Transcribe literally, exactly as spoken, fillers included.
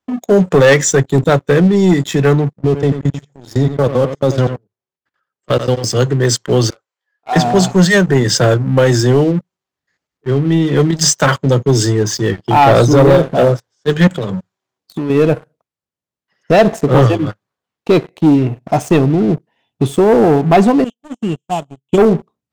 Complexa aqui, tá até me tirando o meu tempinho de cozinha, que eu adoro fazer um fazer uns rango, minha esposa minha esposa Ah, cozinha bem, sabe, mas eu eu me eu me destaco na cozinha, assim, aqui em ah, casa zoeira, ela ela cara. sempre reclama. Zoeira. Sério que você consegue? Aham. Que que assim, eu não eu sou mais ou menos assim, sabe, que eu